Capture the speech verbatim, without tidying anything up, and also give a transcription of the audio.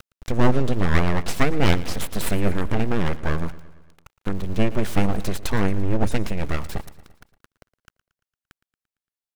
To roll in denial, it's very anxious to see you having a makeover, and indeed we feel it is time you were thinking about it.